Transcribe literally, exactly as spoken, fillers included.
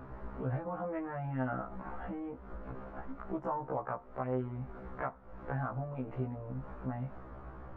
หรือให้กูทำยังไงอ่ะให้กูจองตั๋วกลับไปกลับไปหาพวกมึงอีกทีนึงไหม